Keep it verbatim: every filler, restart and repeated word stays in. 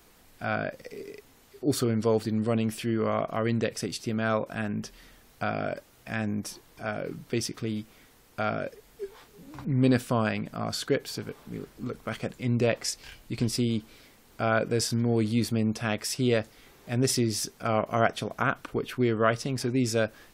uh, also involved in running through our, our index H T M L and uh, and uh, basically uh, minifying our scripts. So if we look back at index, you can see uh, there's some more usemin tags here, and this is our, our actual app which we're writing. So these are